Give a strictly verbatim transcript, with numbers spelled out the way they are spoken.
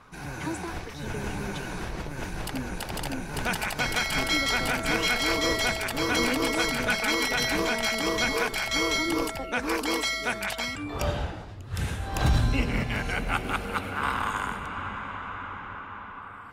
How's that for keeping the energy high?